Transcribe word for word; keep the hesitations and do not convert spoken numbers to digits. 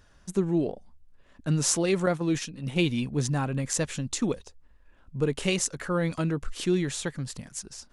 the rule, and the slave revolution in Haiti was not an exception to it, but a case occurring under peculiar circumstances.